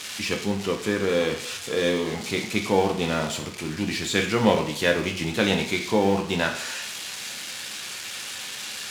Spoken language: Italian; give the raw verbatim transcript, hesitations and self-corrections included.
appunto per, eh, che, che coordina, soprattutto il giudice Sergio Moro, di chiare origini italiane, che coordina